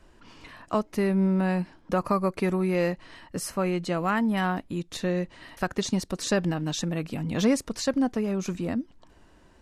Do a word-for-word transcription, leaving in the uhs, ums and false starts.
O tym, do kogo kieruje swoje działania i czy faktycznie jest potrzebna w naszym regionie. Że jest potrzebna, to ja już wiem.